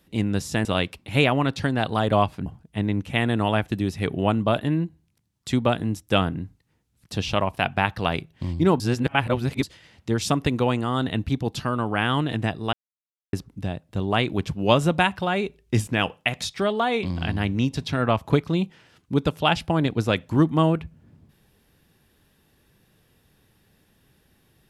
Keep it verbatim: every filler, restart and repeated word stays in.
in the sense like, hey, I want to turn that light off. And in Canon, all I have to do is hit one button, two buttons, done, to shut off that backlight. Mm. You know, there's something going on and people turn around and that light is that the light, which was a backlight, is now extra light mm. and I need to turn it off quickly. With the Flashpoint, it was like group mode.